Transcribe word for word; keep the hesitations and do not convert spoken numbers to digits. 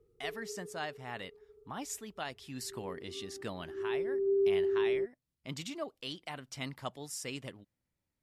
Ever since I've had it, my sleep I Q score is just going higher and higher. And did you know eight out of ten couples say that